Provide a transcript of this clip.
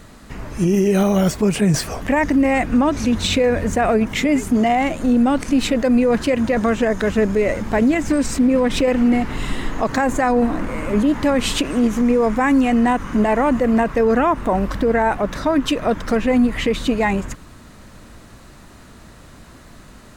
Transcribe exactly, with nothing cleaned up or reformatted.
i o społeczeństwo. Pragnę modlić się za ojczyznę i modlić się do miłosierdzia Bożego, żeby Pan Jezus miłosierny okazał litość i zmiłowanie nad narodem, nad Europą, która odchodzi od korzeni chrześcijańskich.